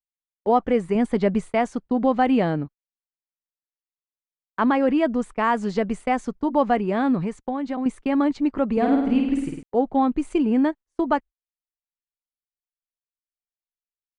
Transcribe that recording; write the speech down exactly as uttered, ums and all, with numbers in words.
ou a presença de abscesso tubo-ovariano. A maioria dos casos de abscesso tubo-ovariano responde a um esquema antimicrobiano tríplice, ou com ampicilina, subacqueina,